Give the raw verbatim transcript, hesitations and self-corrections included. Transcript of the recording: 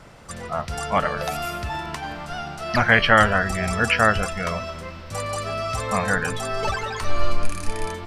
Uh, whatever. Not gonna Charizard again. Where'd Charizard go? Oh, here it is.